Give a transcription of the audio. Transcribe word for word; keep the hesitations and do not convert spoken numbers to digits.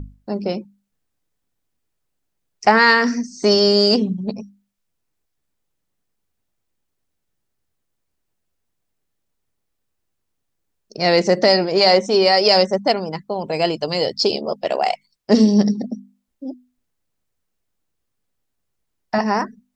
Okay. Ah, sí. Y a veces term- y a veces, y a y a veces terminas con un regalito medio chimbo, pero bueno. Ajá.